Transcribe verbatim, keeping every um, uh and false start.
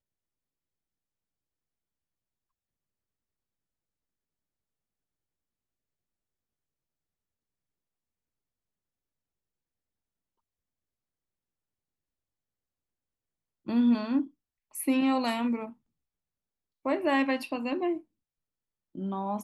Uhum. Sim, eu lembro. Pois é, vai te fazer bem. Nossa.